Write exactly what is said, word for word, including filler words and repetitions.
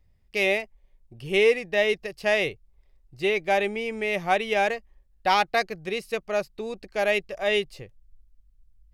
केँ घेरि दैत छै जे गर्मीमे हरियर टाटक दृश्य प्रस्तुत करैत अछि।